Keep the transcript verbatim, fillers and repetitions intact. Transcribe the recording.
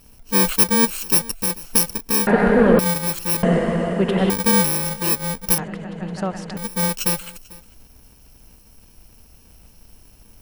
He submits states that which had been exhausted.